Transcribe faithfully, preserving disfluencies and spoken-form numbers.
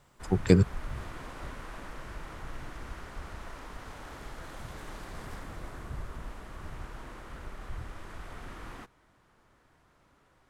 وكده.